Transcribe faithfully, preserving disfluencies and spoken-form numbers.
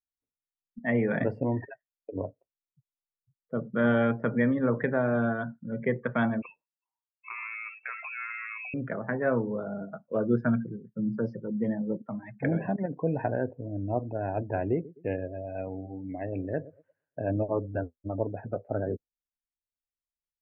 ايوه ايوه. بس ممتع في الوقت. طب آه، طب جميل، لو كده لو كده اتفقنا لينك او حاجه و- وادوس انا في في المسلسل والدنيا ظابطه معاك كده أنا يعني. محمل كل حلقاته النهاردة، عدى عليك آه، ومعايا اللاب. آه، نقعد، أنا برضه أحب أتفرج عليه.